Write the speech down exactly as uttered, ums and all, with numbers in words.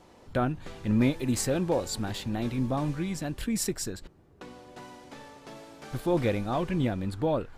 ton in May eighty-seven balls, smashing nineteen boundaries and three sixes before getting out in Yamin's ball.